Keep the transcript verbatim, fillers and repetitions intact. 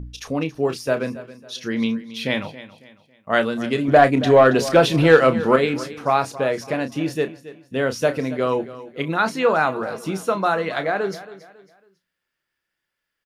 twenty-four seven streaming channel. All right, Lindsay, getting back into our discussion here of Braves prospects, kind of teased it there a second ago. Ignacio Alvarez, he's somebody, I got his